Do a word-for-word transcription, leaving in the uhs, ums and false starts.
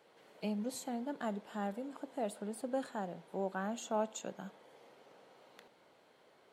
امروز شنیدم علی پروین میخواد پرسپولیس رو بخره. واقعا شاد شدم.